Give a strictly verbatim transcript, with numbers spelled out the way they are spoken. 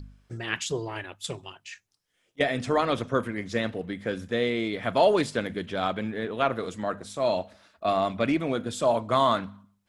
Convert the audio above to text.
match the lineup so much. Yeah, and Toronto's a perfect example because they have always done a good job, and a lot of it was Marc Gasol. Um, but even with Gasol gone,